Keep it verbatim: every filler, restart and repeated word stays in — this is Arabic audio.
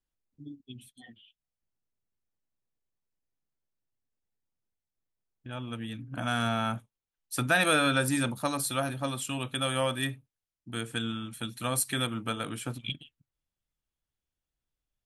ما ينفعش. يلا بينا. انا صدقني بقى لذيذة، بخلص الواحد يخلص شغله كده ويقعد ايه ب- في ال... في التراس كده بالبلا بشوية.